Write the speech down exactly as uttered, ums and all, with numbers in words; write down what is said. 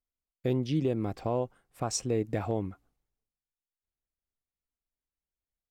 انجیل متی فصل دهم.